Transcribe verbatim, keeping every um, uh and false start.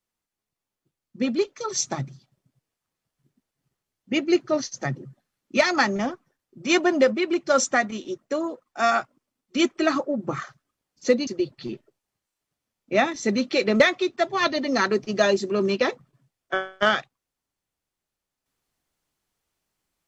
biblical study. Biblical study. Yang mana dia benda biblical study itu uh, dia telah ubah sedikit-sedikit. Ya, sedikit. Dan kita pun ada dengar dua tiga hari sebelum ni kan. Uh,